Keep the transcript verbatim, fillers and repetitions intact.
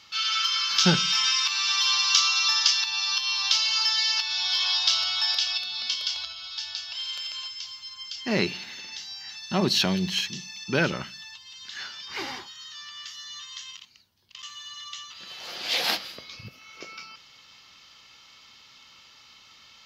Hey, now it sounds better.